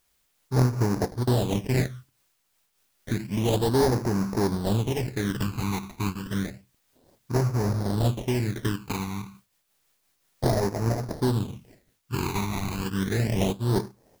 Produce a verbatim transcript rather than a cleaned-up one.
มันถึงกับที่เรามันก็ติดเรือไปด้วยมันกลมๆแล้วมันก็ต้องตีกันสนุกคุยกันสนุกเรื่องหัวหัวหน้าขึ้นคือการต่อยกันมากขึ้นหรืออะไรหรือเรื่องอะไรที่